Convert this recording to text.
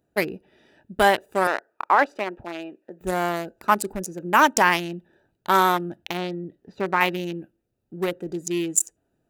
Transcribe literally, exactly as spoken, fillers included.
free. But for our standpoint, the consequences of not dying um, and surviving with the disease